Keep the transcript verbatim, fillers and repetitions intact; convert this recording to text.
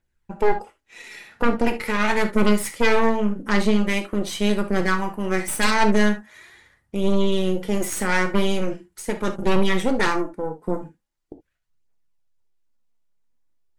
um pouco complicada, por isso que eu agendei contigo para dar uma conversada e quem sabe você poderia me ajudar um pouco.